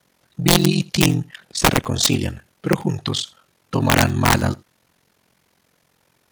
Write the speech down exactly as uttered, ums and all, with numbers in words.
Billy y Tim se reconcilian, pero juntos tomarán malas